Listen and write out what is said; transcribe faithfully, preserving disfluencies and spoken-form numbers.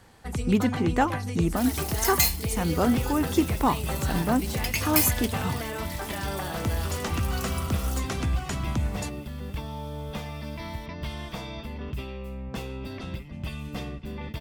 미드필더, 이 번 투척, 삼 번 골키퍼, 삼 번 하우스키퍼.